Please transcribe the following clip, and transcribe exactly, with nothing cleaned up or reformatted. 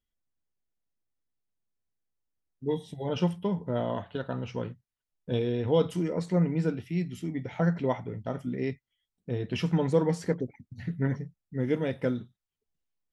بص، هو انا شفته، آه، احكي لك عنه شويه. آه، هو الدسوقي اصلا الميزه اللي فيه، الدسوقي بيضحكك لوحده، انت عارف اللي ايه. آه، تشوف منظره بس كده بتضحك من من غير ما يتكلم.